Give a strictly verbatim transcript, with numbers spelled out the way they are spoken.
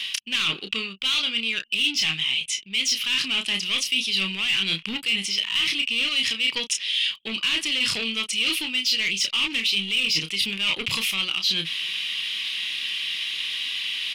Nou, op een bepaalde manier eenzaamheid. Mensen vragen me altijd, wat vind je zo mooi aan het boek? En het is eigenlijk heel ingewikkeld om uit te leggen, omdat heel veel mensen daar iets anders in lezen. Dat is me wel opgevallen als ze het